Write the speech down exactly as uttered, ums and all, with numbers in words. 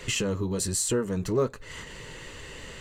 Elisha, who was his servant, "Look,